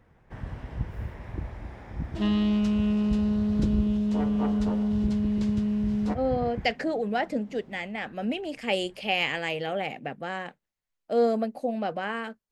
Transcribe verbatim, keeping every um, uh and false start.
เออแต่คืออุ่นว่าถึงจุดนั้นน่ะมันไม่มีใครแคร์อะไรแล้วแหละแบบว่าเออมันคงแบบว่า